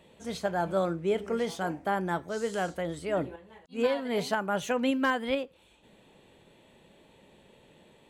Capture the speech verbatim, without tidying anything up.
De Sanadón, miércoles Santana, jueves la Ascensión, viernes amasó mi madre